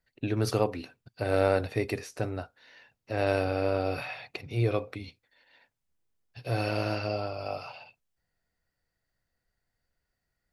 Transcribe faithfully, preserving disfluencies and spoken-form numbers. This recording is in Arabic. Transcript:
لمس غبل. آه انا فاكر، استنى. آه كان ايه يا ربي؟ آه